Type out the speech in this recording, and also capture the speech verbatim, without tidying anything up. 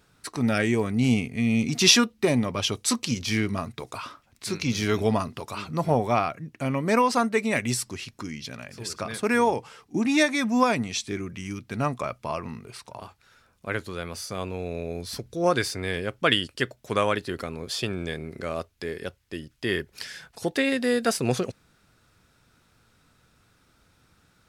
少ないようにいち出店の場所月じゅうまんとか月じゅうごまんとかの方が、あのメロウさん的にはリスク低いじゃないですか。 そうですね。それを売上歩合にしてる理由って何かやっぱあるんですか？ありがとうございます。あのそこはですね、やっぱり結構こだわりというか、あの信念があってやっていて、固定で出すも